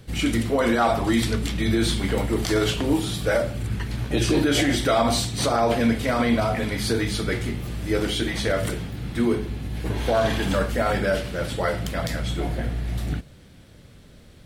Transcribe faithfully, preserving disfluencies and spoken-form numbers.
It should be pointed out the reason that we do this and we don't do it with the other schools is that the school district is domiciled in the county, not in any city, so they keep, the other cities have to do it for Farmington, North County. That, that's why the county has to do it. Okay.